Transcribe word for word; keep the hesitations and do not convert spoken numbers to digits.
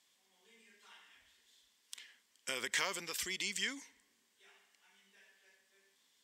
Uh, the curve in the three D view?